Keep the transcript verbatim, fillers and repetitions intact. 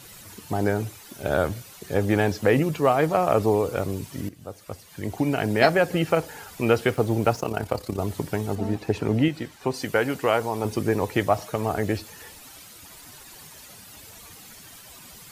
meine, äh, wir nennen es Value Driver, also ähm, die, was, was für den Kunden einen Mehrwert liefert und dass wir versuchen, das dann einfach zusammenzubringen. Also die Technologie die, plus die Value Driver und dann zu sehen, okay, was können wir eigentlich